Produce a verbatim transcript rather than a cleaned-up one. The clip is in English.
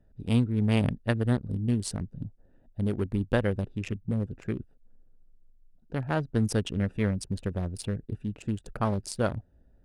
The angry man evidently knew something, and it would be better that he should know the truth. There has been such interference, Mister Vavasor, if you choose to call it so.